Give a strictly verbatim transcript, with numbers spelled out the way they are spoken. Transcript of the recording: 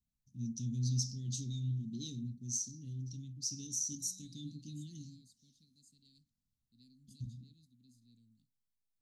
talvez o Sport jogava numa B, alguma coisa assim, daí ele também conseguia se destacar um pouquinho mais. Né? O Sport era da Série A, ele era um dos artilheiros do Brasileirão, né?